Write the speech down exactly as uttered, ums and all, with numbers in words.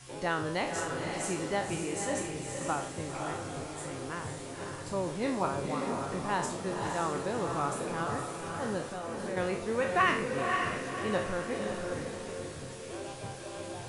Down the next line, to see the deputy assistant about things connected with the same matter. Told him what I wanted and passed a fifty dollar bill across the counter, and the fellow fairly threw it back again in a perfect mood.